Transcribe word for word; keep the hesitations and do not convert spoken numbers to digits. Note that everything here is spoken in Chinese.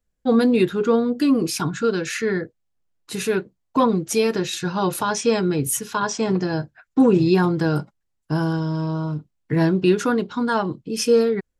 我们旅途中更享受的是，就是逛街的时候，发现每次发现的不一样的呃人，比如说你碰到一些人。